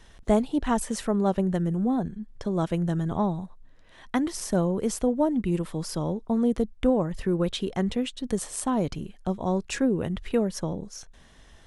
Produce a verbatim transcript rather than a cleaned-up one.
Then he passes from loving them in one to loving them in all. And so is the one beautiful soul only the door through which he enters to the society of all true and pure souls.